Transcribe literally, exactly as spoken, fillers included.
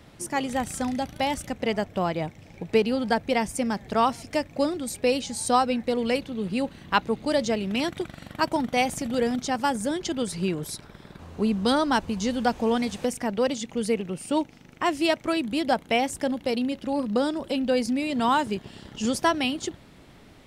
Fiscalização da pesca predatória. O período da piracema trófica, quando os peixes sobem pelo leito do rio à procura de alimento, acontece durante a vazante dos rios. O IBAMA, a pedido da colônia de pescadores de Cruzeiro do Sul, havia proibido a pesca no perímetro urbano em dois mil e nove, justamente